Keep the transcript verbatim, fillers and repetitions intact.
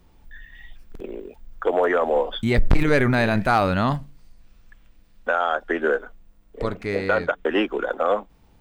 y cómo íbamos. Y Spielberg un adelantado, ¿no? No, Spielberg. Porque... En tantas películas, ¿no?